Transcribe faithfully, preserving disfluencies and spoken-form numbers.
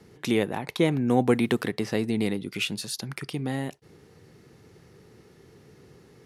clear that कि I am no buddy to criticise the Indian education system, क्योंकि मैं